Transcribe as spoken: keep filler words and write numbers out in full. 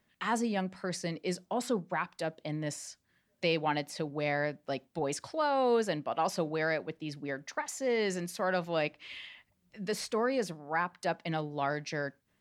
as a young person is also wrapped up in this. They wanted to wear like boys' clothes and but also wear it with these weird dresses and sort of like the story is wrapped up in a larger